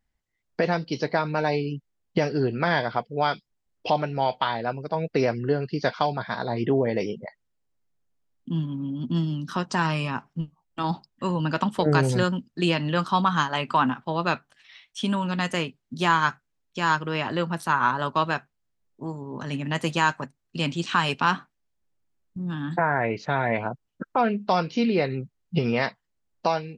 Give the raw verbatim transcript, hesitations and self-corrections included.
ไปทำกิจกรรมอะไรอย่างอื่นมากอะครับเพราะว่าพอมันมปลายแล้วมันก็ต้องเตรียมเรื่องที่จะเข้ามหาลัยด้วยอะไรอย่างเงี้ยอืมอืมเข้าใจอ่ะเนาะเออมันก็ต้องโฟเกัสเรื่องออเรียนเรื่องเข้ามหาลัยก่อนอ่ะเพราะว่าแบบที่นู่นก็น่าจะยากยากด้วยอ่ะเรื่องภาษาแล้วก็แบบอู้อะไรเงี้ยมันน่าจะยากกว่าเรียนที่ไทยปะใช่ไหมใช่ใช่ครับตอนตอนที่เรียนอย่างเงี้ยตอน